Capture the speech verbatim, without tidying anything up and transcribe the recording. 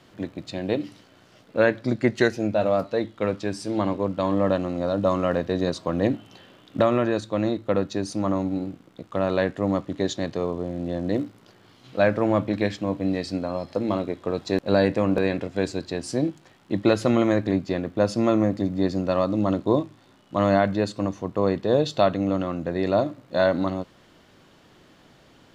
Click ఇచ్చేయండి. Right click ఇచ్చేసిన తర్వాత ఇక్కడ వచ్చేసి మనకు డౌన్లోడ్ అని ఉంది కదా, డౌన్లోడ్ అయితే చేసుకోండి. డౌన్లోడ్ చేసుకొని ఇక్కడ వచ్చేసి మనం ఇక్కడ లైట్ రూమ్ అప్లికేషన్ అయితే ఓపెన్ చేయండి. లైట్ రూమ్ అప్లికేషన్ ఓపెన్ చేసిన తర్వాత మనకు ఇక్కడ వచ్చేసి ఎలా అయితే ఉంటుంది ఇంటర్ఫేస్ వచ్చేసి ఈ ప్లస్ సింబల్ మీద క్లిక్ చేయండి. ప్లస్ సింబల్ మీద క్లిక్ చేసిన తర్వాత మనకు మనం యాడ్ చేసుకున్న ఫోటో అయితే స్టార్టింగ్లోనే ఉంటుంది. ఇలా మనం